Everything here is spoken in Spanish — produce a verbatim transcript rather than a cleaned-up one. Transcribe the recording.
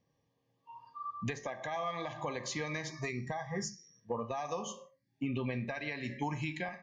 Destacaban las colecciones de encajes, bordados, indumentaria litúrgica